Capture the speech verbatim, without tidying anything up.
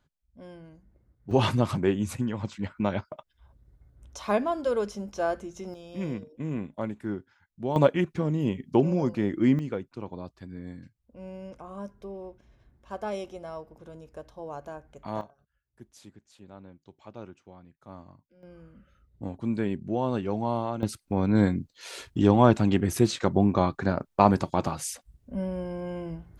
음. 모아나가 내 인생 영화 중에 하나야. 잘 만들어 진짜 음 디즈니. 음. 아니 그 모아나 일 편이 너무 음. 이게 의미가 있더라고 나한테는. 음. 아 또 바다 얘기 나오고 그러니까 더 아 와닿았겠다. 그치, 그치. 나는 또 바다를 좋아하니까. 음. 어 근데 이 모아나 영화 안에서 보면은 이 영화에 담긴 메시지가 뭔가 그냥 마음에 딱 와닿았어. 음.